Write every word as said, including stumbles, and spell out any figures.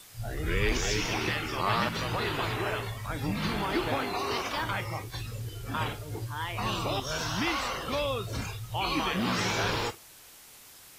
Race cannot fight well. I will do my best. I I I Meat goes on my